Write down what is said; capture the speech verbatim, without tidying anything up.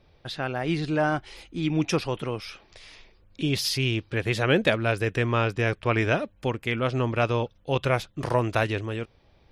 a la isla y muchos otros. Y si precisamente hablas de temas de actualidad, ¿por qué lo has nombrado otras rondalles mayores?